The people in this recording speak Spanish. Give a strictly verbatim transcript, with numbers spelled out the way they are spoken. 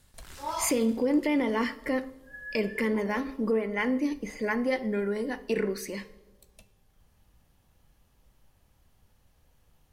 Se encuentra en Alaska, el Canadá, Groenlandia, Islandia, Noruega y Rusia.